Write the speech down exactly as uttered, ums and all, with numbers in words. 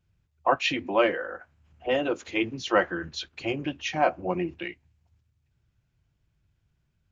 Archie Blair, head of Cadence Records, came to chat one evening.